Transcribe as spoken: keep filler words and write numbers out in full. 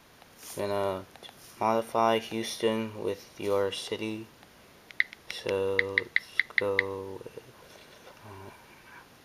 gonna modify Houston with your city. So let's go with